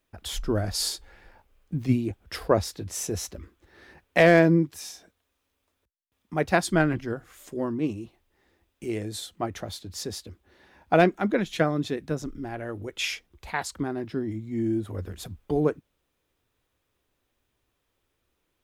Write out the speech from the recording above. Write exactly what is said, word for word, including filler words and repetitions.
stress the trusted system. And my task manager for me is my trusted system. And I'm, I'm going to challenge it. It doesn't matter which task manager you use, whether it's a bullet